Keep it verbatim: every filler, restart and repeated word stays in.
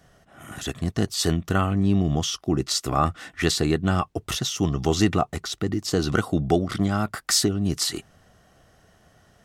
Řekněte centrálnímu mozku lidstva, že se jedná o přesun vozidla expedice z vrchu Bouřňák k silnici.